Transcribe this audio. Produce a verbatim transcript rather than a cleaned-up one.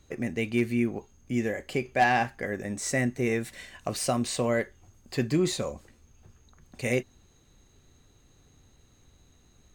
They give you either a kickback or the incentive of some sort to do so. Okay.